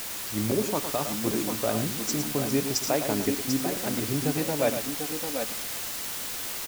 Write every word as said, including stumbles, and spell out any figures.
Die Motorkraft wurde über ein nicht synchronisiertes Dreiganggetriebe an die Hinterräder weitergegeben.